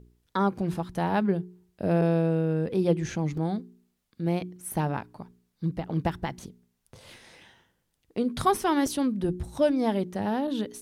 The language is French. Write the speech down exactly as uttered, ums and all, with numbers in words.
inconfortable euh, et il y a du changement, mais ça va, quoi. On perd, on perd pas pied. Une transformation de premier étage,